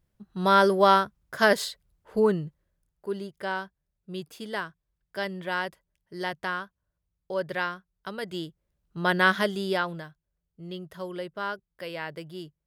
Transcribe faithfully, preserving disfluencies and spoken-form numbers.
ꯃꯥꯜꯋꯥ, ꯈꯁ, ꯍꯨꯟ, ꯀꯨꯂꯤꯀꯥ, ꯃꯤꯊꯤꯂꯥ, ꯀꯟꯔꯥꯠ, ꯂꯇꯥ, ꯑꯣꯗ꯭ꯔꯥ ꯑꯃꯗꯤ ꯃꯅꯥꯍꯂꯤ ꯌꯥꯎꯅ ꯅꯤꯡꯊꯧ ꯂꯩꯕꯥꯛ ꯀꯌꯥꯗꯒꯤ